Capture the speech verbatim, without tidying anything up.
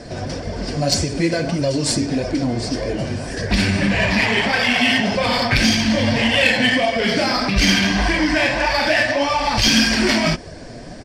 nasepelaki nazosepela mpe nazosepela.